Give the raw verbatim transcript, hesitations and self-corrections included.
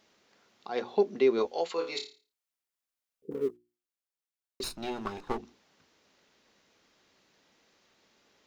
I hope they will offer this near my home.